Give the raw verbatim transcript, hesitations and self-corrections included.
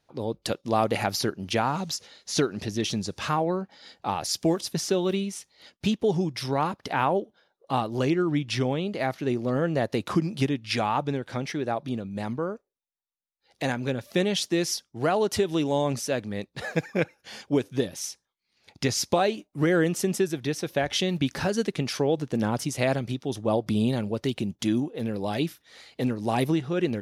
to, allowed to have certain jobs, certain positions of power, uh, sports facilities. People who dropped out uh, later rejoined after they learned that they couldn't get a job in their country without being a member. And I'm going to finish this relatively long segment with this. Despite rare instances of disaffection, because of the control that the Nazis had on people's well-being, on what they can do in their life, in their livelihood, in their